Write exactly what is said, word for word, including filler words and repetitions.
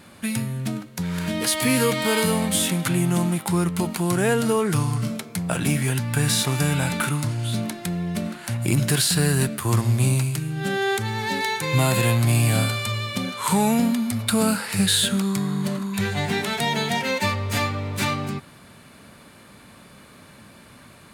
Les pido perdón si inclino mi cuerpo por el dolor, alivia el peso de la cruz, intercede por mí, Madre mía, junto a Jesús.